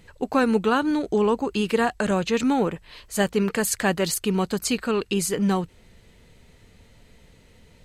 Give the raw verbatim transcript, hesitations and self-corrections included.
u kojemu glavnu ulogu igra Roger Moore, zatim kaskaderski motocikl iz No